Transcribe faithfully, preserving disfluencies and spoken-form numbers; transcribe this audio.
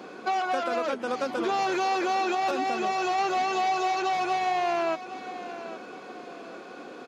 Cántalo, cántalo, cántalo. ¡Gol, gol, gol, gol, gol, gol, gol, gol, gol, gol!